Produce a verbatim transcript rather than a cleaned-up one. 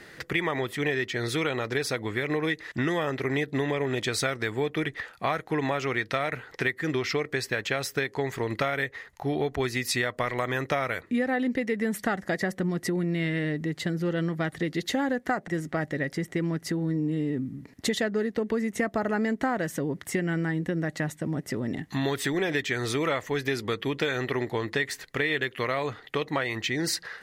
Prima moțiune de cenzură în adresa guvernului nu a întrunit numărul necesar de voturi, arcul majoritar trecând ușor peste această confruntare cu opoziția parlamentară. Era limpede din start că această moțiune de cenzură nu va trece. Ce a arătat dezbaterea acestei moțiuni? Ce și-a dorit opoziția parlamentară să obțină înaintând această moțiune? Moțiunea de cenzură a fost dezbătută într-un context preelectoral tot mai încins,